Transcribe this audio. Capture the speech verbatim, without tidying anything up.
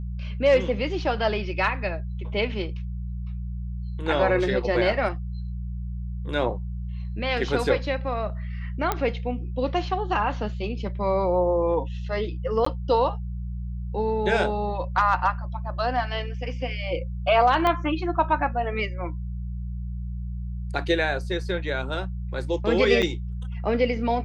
Meu, hum. você viu esse show da Lady Gaga que teve? Não, agora no Rio de Janeiro? Não. Meu, o show aconteceu? Foi tipo... Não, foi tipo um puta showzaço, assim, tipo... Foi... Lotou o... Yeah. A, a Copacabana, né? Não sei se é... É lá na frente do Copacabana mesmo. Aquele... Sei, sei onde é, aham. Mas lotou, onde e eles, aí? Onde eles montam